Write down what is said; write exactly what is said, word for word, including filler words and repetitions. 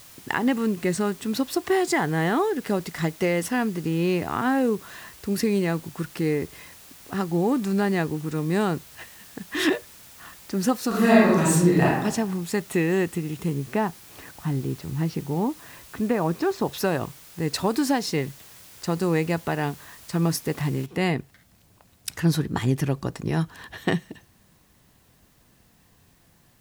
아내분께서 좀 섭섭해하지 않아요? 이렇게 어디 갈 때 사람들이 아유 동생이냐고 그렇게 하고 누나냐고 그러면 좀 섭섭해할 것 같습니다. 화장품 세트 드릴 테니까 관리 좀 하시고. 근데 어쩔 수 없어요. 네, 저도 사실 저도 애기 아빠랑 젊었을 때 다닐 때 그런 소리 많이 들었거든요.